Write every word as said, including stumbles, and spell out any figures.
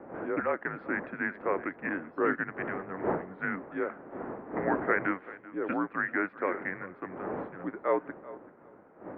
Yeah. They're not going to say today's topic is. Right. They're going to be doing their morning zoo. Yeah. And we're kind of yeah, just we're, three guys talking, and sometimes, you know. Without the